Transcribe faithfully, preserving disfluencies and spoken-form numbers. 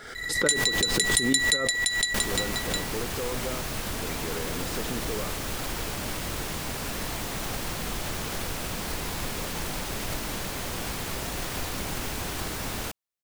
Staré počase přivítat slovenského politologa Frigyho Sežníkova.